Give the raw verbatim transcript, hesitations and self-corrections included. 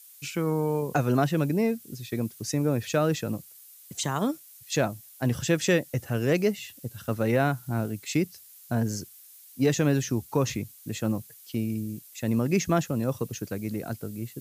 שהוא... אבל מה שמגניב זה שגם דפוסים גם אפשר לשנות. אפשר? אפשר. אני חושב שאת הרגש, את החוויה הרגשית, אז יש שם איזשהו קושי לשנות. כי כשאני מרגיש משהו, אני לא יכול פשוט להגיד לי, אל תרגיש